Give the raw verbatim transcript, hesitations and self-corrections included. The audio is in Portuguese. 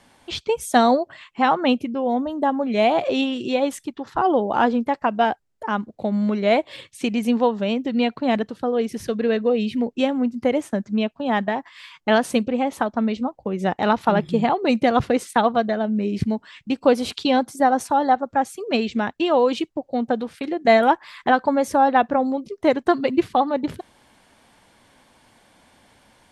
Extensão realmente do homem e da mulher, e, e é isso que tu falou. A gente acaba, a- como mulher, se desenvolvendo. Minha cunhada, tu falou isso sobre o egoísmo, e é muito interessante. Minha cunhada, ela sempre ressalta a mesma coisa. Ela fala que Uhum. realmente ela foi salva dela mesma, de coisas que antes ela só olhava para si mesma. E hoje, por conta do filho dela, ela começou a olhar para o mundo inteiro também de forma diferente.